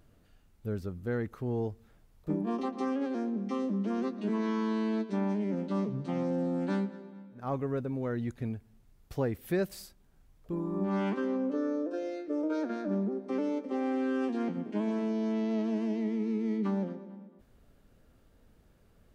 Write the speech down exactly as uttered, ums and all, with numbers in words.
There's a very cool algorithm where you can play fifths,